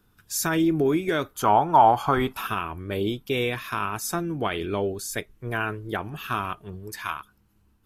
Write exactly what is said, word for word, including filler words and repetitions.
細妹約左我去潭尾嘅下新圍路食晏飲下午茶